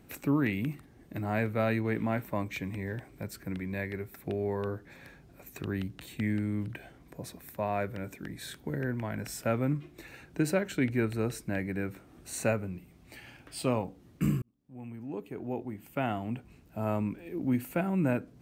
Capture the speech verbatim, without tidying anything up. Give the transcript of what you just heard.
three, and I evaluate my function here, that's going to be negative four, a three cubed, plus a five and a three squared minus seven. This actually gives us negative seventy. So when we look at what we found, um, we found that